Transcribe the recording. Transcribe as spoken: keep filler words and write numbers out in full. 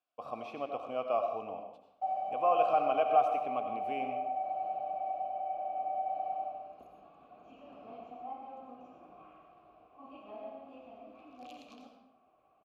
בחמישים התוכניות האחרונות. יבואו לכאן מלא פלסטיקים מגניבים.